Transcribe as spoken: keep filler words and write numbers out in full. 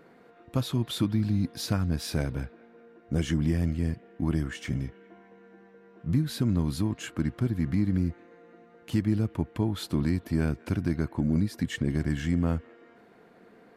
pa so obsodili same sebe na življenje v revščini. Bil sem navzoč pri prvi Birmi, ki je bila po pol stoletja trdega komunističnega režima